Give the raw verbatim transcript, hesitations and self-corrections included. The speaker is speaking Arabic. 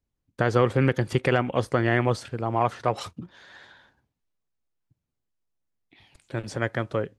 كنت عايز اقول فيلم كان فيه كلام اصلا يعني مصري، لا ما اعرفش طبعا. كان سنة كام طيب؟